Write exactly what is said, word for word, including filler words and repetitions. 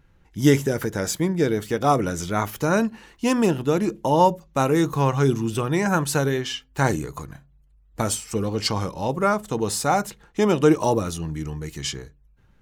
یک دفعه تصمیم گرفت که قبل از رفتن یه مقداری آب برای کارهای روزانه همسرش تهیه کنه. پس سراغ چاه آب رفت تا با سطل یه مقداری آب از اون بیرون بکشه.